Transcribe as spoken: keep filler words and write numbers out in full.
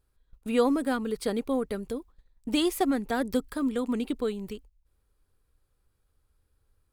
వ్యోమగాములు చనిపోవటంతో దేశమంతా దుఖంలో మునిగిపోయింది.